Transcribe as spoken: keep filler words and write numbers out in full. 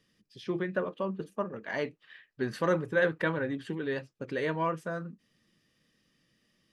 تشوف انت بقى بتقعد تتفرج عادي، بتتفرج بتراقب الكاميرا دي بتشوف اللي يحصل، فتلاقيها مثلا